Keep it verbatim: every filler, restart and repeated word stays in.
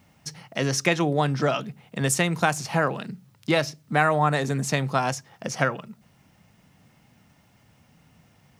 as a Schedule one drug in the same class as heroin. Yes, marijuana is in the same class as heroin.